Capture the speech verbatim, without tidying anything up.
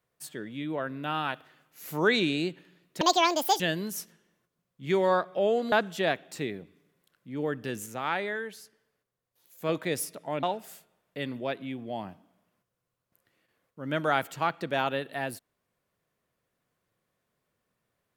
master. You are not free to make your own decisions. You're only subject to your desires focused on self and what you want. Remember, I've talked about it as